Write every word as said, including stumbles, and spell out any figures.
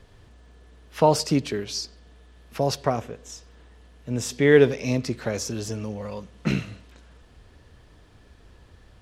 false teachers, false prophets, and the spirit of Antichrist that is in the world.